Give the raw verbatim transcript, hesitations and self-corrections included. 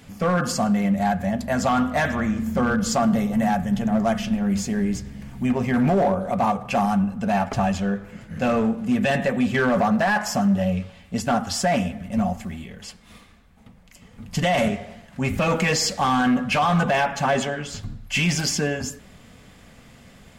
third Sunday in Advent, as on every third Sunday in Advent in our lectionary series, we will hear more about John the Baptizer, though the event that we hear of on that Sunday is not the same in all three years. Today, we focus on John the Baptizer's, Jesus's,